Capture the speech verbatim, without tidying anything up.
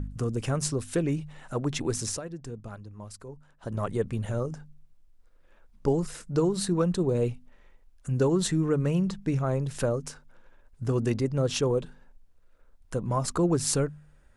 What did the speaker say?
though the Council of Philly, at which it was decided to abandon Moscow, had not yet been held. Both those who went away and those who remained behind felt, though they did not show it, that Moscow was certain